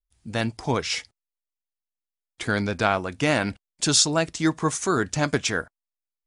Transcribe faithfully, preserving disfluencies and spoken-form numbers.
then push. Turn the dial again to select your preferred temperature.